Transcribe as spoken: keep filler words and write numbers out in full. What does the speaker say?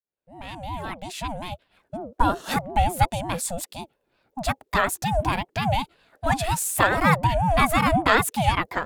میں نے آڈیشن میں بہت بے عزتی محسوس کی جب کاسٹنگ ڈائریکٹر نے مجھے سارا دن نظر انداز کیا رکھا۔